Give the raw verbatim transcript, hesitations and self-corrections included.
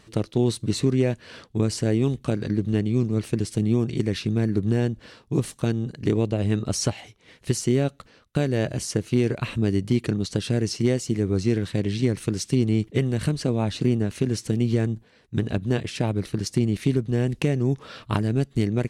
طرطوس بسوريا، وسينقل اللبنانيون والفلسطينيون إلى شمال لبنان وفقا لوضعهم الصحي. في السياق قال السفير أحمد الديك المستشار السياسي لوزير الخارجية الفلسطيني إن خمسة وعشرين فلسطينيا من أبناء الشعب الفلسطيني في لبنان كانوا على متن المركب